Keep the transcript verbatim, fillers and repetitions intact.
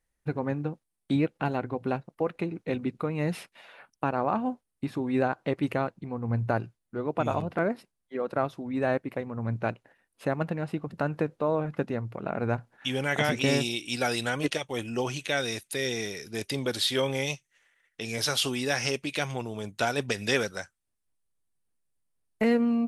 recomiendo ir a largo plazo porque el el Bitcoin es para abajo y subida épica y monumental. Luego para abajo Ujú. otra vez y otra subida épica y monumental. Se ha mantenido así constante todo este tiempo, la verdad. Y ven acá, Así que y, y la dinámica, pues lógica de este, de esta inversión es en esas subidas épicas monumentales vender, ¿verdad?